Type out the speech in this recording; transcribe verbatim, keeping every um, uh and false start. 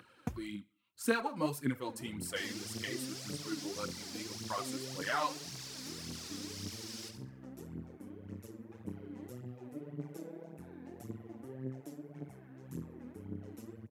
We said what most N F L teams say in this case, which is we will let the legal process play out.